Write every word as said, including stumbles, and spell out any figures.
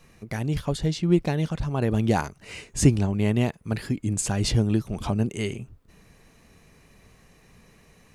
การที่เขาใช้ชีวิตการที่เขาทำอะไรบางอย่างสิ่งเหล่านี้เนี่ยมันคืออินไซต์เชิงลึกของเขานั่นเอง